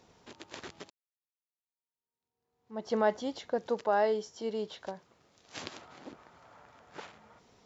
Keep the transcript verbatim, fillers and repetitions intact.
математематичка тупая истеричка